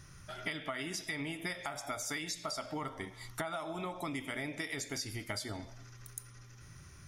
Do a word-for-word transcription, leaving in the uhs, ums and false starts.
El país emite hasta seis pasaportes, cada uno con diferente especificación.